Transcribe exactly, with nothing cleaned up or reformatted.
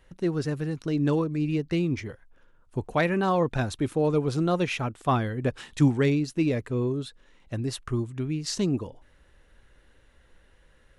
There was evidently no immediate danger, for quite an hour passed before there was another shot fired to raise the echoes, and this proved to be single.